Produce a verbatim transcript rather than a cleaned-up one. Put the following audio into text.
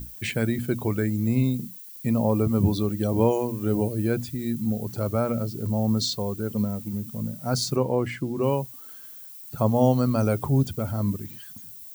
شریف کلینی این عالم بزرگوار روایتی معتبر از امام صادق نقل میکنه. عصر عاشورا تمام ملکوت به هم ریخت.